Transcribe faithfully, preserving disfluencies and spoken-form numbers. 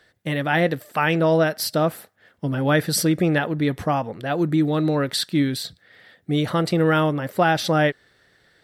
And if I had to find all that stuff while my wife is sleeping, that would be a problem. That would be one more excuse. Me hunting around with my flashlight,